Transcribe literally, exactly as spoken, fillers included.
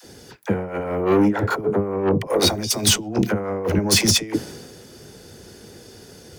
jak zaměstnanců v nemocnici